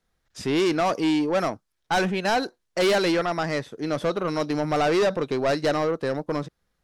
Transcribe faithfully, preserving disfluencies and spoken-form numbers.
Sí, ¿no? Y bueno, al final ella leyó nada más eso. Y nosotros no nos dimos mala vida porque igual ya no lo teníamos conocido.